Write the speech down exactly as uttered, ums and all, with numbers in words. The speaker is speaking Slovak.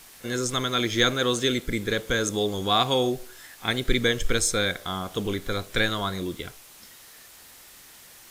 nezaznamenali žiadne rozdiely pri drepe s voľnou váhou, ani pri bench presse a to boli teda trénovaní ľudia.